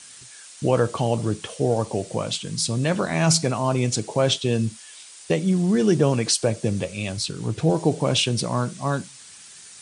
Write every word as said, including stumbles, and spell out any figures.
what are called rhetorical questions. So never ask an audience a question that you really don't expect them to answer. Rhetorical questions aren't, aren't